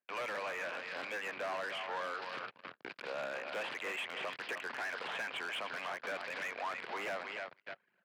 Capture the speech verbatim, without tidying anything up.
literally a, a million dollars for uh, investigation of some particular kind of a sensor or something like that they may want. We have